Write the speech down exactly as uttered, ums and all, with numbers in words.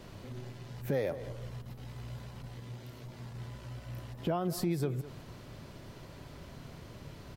fail. John sees a